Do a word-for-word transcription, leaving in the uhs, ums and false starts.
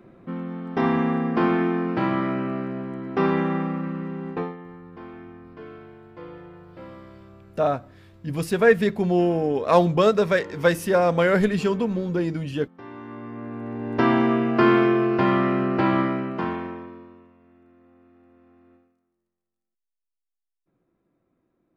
Tá. E você vai ver como a Umbanda vai, vai ser a maior religião do mundo ainda um dia.